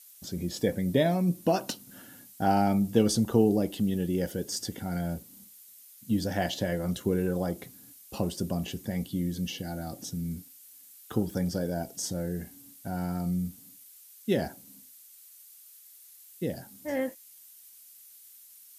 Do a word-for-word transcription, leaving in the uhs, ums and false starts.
So he's stepping down, but um, there were some cool like community efforts to kind of use a hashtag on Twitter to like post a bunch of thank yous and shout outs and cool things like that. So um, yeah. Yeah. yeah.